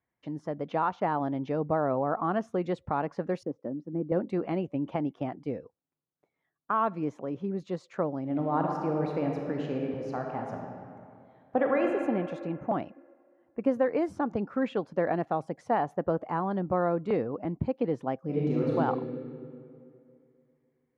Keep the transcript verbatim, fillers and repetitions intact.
said that Josh Allen and Joe Burrow are honestly just products of their systems, and they don't do anything Kenny can't do. Obviously, he was just trolling, and a lot of Steelers fans appreciated his sarcasm. But it raises an interesting point, because there is something crucial to their N F L success that both Allen and Burrow do, and Pickett is likely to do as well.